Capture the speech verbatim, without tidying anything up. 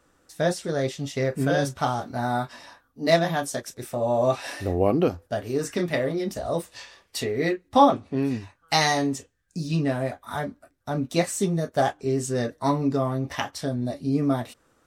First relationship, first mm. partner, never had sex before. No wonder. But he was comparing himself to porn. Mm. And, you know, I'm, I'm guessing that that is an ongoing pattern that you might